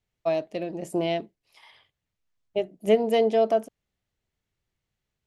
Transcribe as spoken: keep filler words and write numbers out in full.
はやってるんですね。え、全然上達